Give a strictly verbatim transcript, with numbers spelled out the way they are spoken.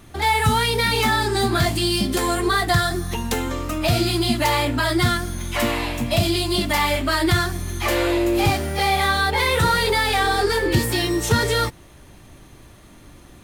Ver oynayalım hadi durmadan. Elini ver bana, elini ver bana. Hep beraber oynayalım bizim çocuk.